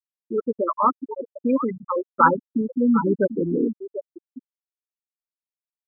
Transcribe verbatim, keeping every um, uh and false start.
wurde der Ort als Ferienhaus Waldhügel weitergelebt.